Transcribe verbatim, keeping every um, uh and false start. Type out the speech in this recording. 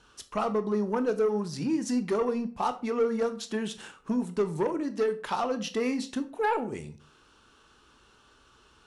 It's probably one of those easygoing, popular youngsters who've devoted their college days to growing.